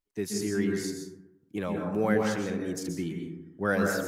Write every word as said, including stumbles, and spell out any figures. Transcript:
this series, you know, more interesting than it needs to be. Whereas